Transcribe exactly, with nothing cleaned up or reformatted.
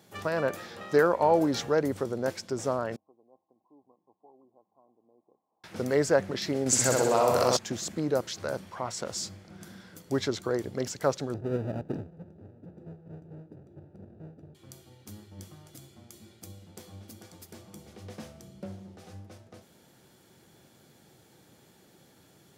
planet, they're always ready for the next design, for the next improvement before we have time to make it. The Mazak machines have allowed us to speed up that process, which is great. It makes the customer very happy.